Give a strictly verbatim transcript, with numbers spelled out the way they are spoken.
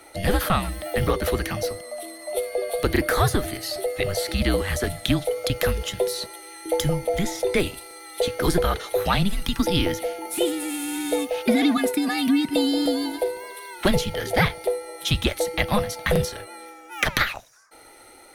never found and brought before the council. But because of this, the mosquito has a guilty conscience. To this day, she goes about whining in people's ears, "See, is everyone still angry at me?" When she does that, she gets an honest answer. Kapow!